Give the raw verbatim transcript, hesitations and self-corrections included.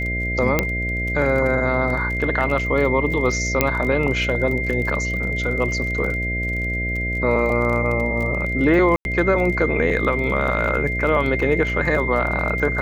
تمام. أه هحكي لك عنها شوية برضو، بس أنا حاليا مش شغال ميكانيكا أصلا، يعني شغال سوفت وير. ف ليه كده ممكن إيه لما نتكلم عن ميكانيكا شوية بقى تفهم